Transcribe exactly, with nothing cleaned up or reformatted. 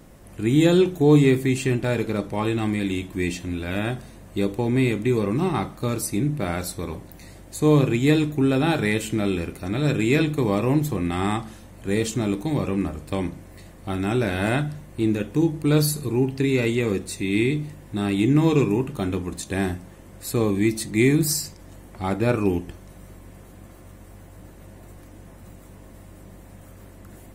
Real கோஎஃபிஷியன்டா இருக்கிற polynomial ஈக்குவேஷன்ல எப்பவுமே எப்படி வரும்னா அக்கர்ஸ் இன் பேர்ஸ் வரும். சோ ரியல்குள்ள தான் ரேஷனல் இருக்கு. அதனால ரியலுக்கு வரும்னு சொன்னா ரேஷனலுக்கும் வரும்னு அர்த்தம். அதனால இந்த டூ பிளஸ் ரூட் த்ரீ ஐய வச்சு நான் இன்னொரு ரூட் கண்டுபிடிச்சிட்டேன். So which gives other root.